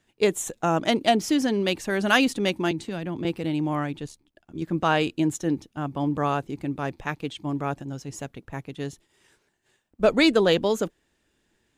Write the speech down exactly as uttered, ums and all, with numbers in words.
It's um, and, and Susan makes hers, and I used to make mine too. I don't make it anymore. I just you can buy instant uh, bone broth. You can buy packaged bone broth in those aseptic packages. But read the labels.